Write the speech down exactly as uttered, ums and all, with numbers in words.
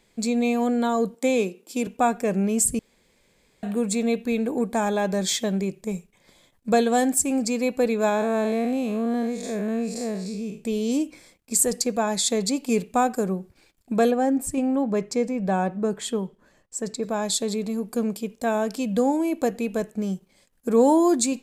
ਜਿਹਨੇ ਉਹਨਾਂ ਉੱਤੇ ਕਿਰਪਾ ਕਰਨੀ ਸੀ। ਸਤਿਗੁਰੂ ਜੀ ਨੇ ਪਿੰਡ ਉਟਾਲਾ ਦਰਸ਼ਨ ਦਿੱਤੇ। ਬਲਵੰਤ ਸਿੰਘ ਜੀ ਦੇ ਪਰਿਵਾਰ ਵਾਲਿਆਂ ਨੇ ਉਹਨਾਂ ਦੀ ਅਰਜ਼ੀ ਕੀਤੀ ਕਿ ਸੱਚੇ ਪਾਤਸ਼ਾਹ ਜੀ ਕਿਰਪਾ ਕਰੋ, ਬਲਵੰਤ ਸਿੰਘ ਨੂੰ ਬੱਚੇ ਦੀ ਦਾਤ ਬਖਸ਼ੋ। ਸੱਚੇ ਪਾਤਸ਼ਾਹ ਜੀ ਨੇ ਹੁਕਮ ਕੀਤਾ ਕਿ ਦੋਵੇਂ ਪਤੀ ਪਤਨੀ ਰੋਜ਼ ਇੱਕ